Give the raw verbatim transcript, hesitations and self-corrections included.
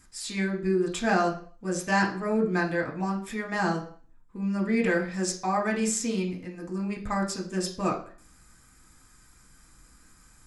Sieur Boulatruelle was that road-mender of Montfermeil, whom the reader has already seen in the gloomy parts of this book.